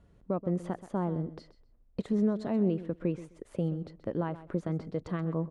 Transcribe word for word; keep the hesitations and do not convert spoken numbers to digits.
Robin sat silent. It was not only for priests, it seemed, that life presented a tangle.